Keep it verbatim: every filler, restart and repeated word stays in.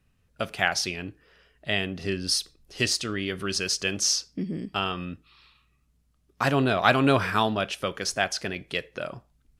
of Cassian and his history of resistance. Mm-hmm. Um, I don't know. I don't know how much focus that's going to get, though.